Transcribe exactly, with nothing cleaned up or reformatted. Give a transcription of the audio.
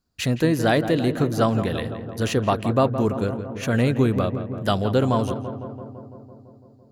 अशेंतय जायते लेखक जावन गेले, जशे बाकीबाब बोरकर, शणै गोंयबाब, दामोदर मावजो.